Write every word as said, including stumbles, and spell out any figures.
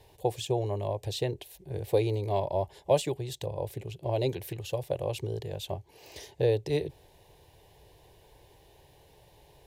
professionerne og patientforeninger og også jurister og, filosof, og en enkelt filosof er der også med der. Så øh, det